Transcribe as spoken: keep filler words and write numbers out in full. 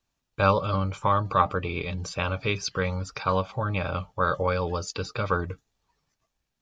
Bell owned farm property in Santa Fe Springs, California, where oil was discovered.